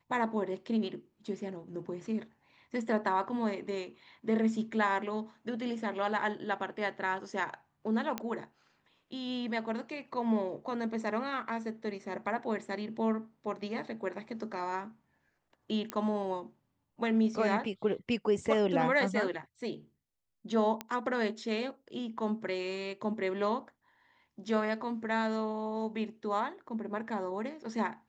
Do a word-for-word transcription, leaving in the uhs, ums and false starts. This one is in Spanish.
para poder escribir. Yo decía, no, no puede ser. Entonces trataba como de, de, de reciclarlo, de utilizarlo a la, a la parte de atrás, o sea, una locura. Y me acuerdo que como cuando empezaron a, a sectorizar para poder salir por, por días, ¿recuerdas que tocaba ir como, bueno, en mi Con el ciudad, pico, pico y con tu cédula. número de Ajá. cédula? Sí. Yo aproveché y compré, compré blog. Yo había comprado virtual, compré marcadores, o sea,